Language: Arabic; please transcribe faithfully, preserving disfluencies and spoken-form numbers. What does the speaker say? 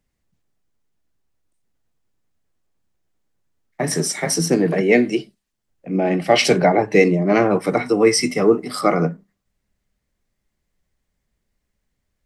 حاسس حاسس ان الايام دي ما ينفعش ترجع لها تاني. يعني انا لو فتحت فاي سيتي هقول ايه الخرا ده.